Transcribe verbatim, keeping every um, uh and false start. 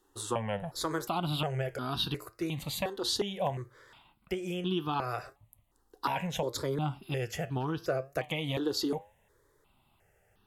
sæson med at som han startede sæsonen med at gøre, så det, det er interessant at se, om det egentlig var Arkansas træner uh, Chad Morris, der, der gav Hjalte at sige,